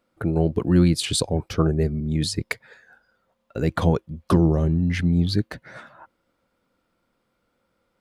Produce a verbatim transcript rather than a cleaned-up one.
and roll, but really it's just alternative music. They call it grunge music.